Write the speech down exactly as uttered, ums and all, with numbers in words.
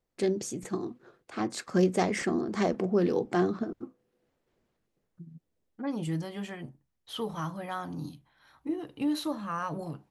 真皮层，它是可以再生的，它也不会留瘢痕。那你觉得就是速滑会让你，因为因为速滑我